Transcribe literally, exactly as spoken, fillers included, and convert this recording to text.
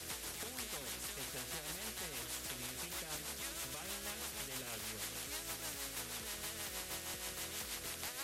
Puntos, esencialmente, significan vainas de labios.